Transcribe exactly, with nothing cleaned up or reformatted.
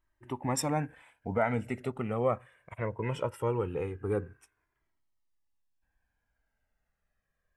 تيك توك مثلا، وبعمل تيك توك اللي هو احنا ما كناش اطفال ولا ايه بجد.